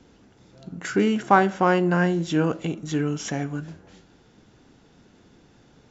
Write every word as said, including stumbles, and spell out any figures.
three five five nine Zero eight Zero seven